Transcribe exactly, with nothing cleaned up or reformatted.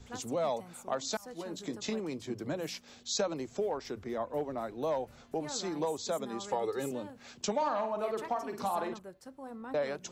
as well. Our south winds continuing to diminish. seventy-four should be our overnight low. We'll see low seventies farther inland. Tomorrow, another partly cloudy day at